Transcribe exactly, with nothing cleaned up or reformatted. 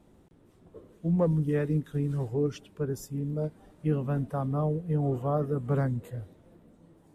Uma mulher inclina o rosto para cima e levanta a mão enluvada branca.